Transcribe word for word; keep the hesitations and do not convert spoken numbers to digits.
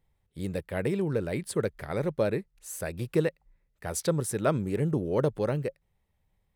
இந்த கடையில உள்ள லைட்ஸோட கலர பாரு, சகிக்கல. கஸ்டமர்ஸ் எல்லாம் மிரண்டு ஓடப் போறாங்க.